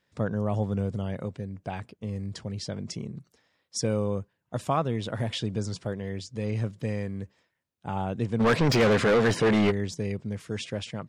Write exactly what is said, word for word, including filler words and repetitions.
partner Rahul Vinod and I opened back in twenty seventeen. So our fathers are actually business partners. They have been uh, they've been working together for over thirty years. They opened their first restaurant